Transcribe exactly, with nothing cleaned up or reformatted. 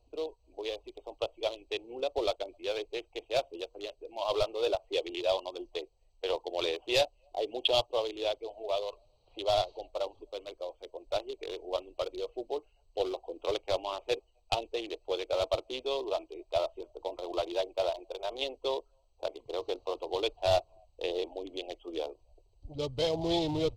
voy a decir que son prácticamente nulas por la cantidad de test que se hace. Ya estaríamos hablando de la fiabilidad o no del test. Pero como le decía, hay mucha más probabilidad que un jugador, si va a comprar un supermercado, se contagie que jugando un partido de fútbol, por los controles que vamos a hacer antes y después de cada partido, durante cada cierto, con regularidad en cada entrenamiento. O sea que creo que el protocolo está eh, muy bien estudiado. Los veo muy muy